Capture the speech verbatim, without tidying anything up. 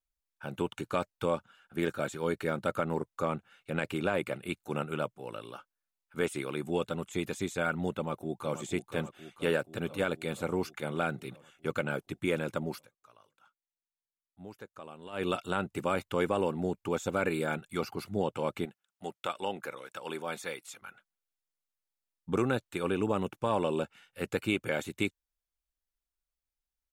Hän tutki kattoa, vilkaisi oikeaan takanurkkaan ja näki läikän ikkunan yläpuolella. Vesi oli vuotanut siitä sisään muutama kuukausi sitten ja jättänyt jälkeensä ruskean läntin, joka näytti pieneltä mustekalalta. Mustekalan lailla läntti vaihtoi valon muuttuessa väriään, joskus muotoakin, mutta lonkeroita oli vain seitsemän. Brunetti oli luvannut Paolalle, että kiipeäisi tik-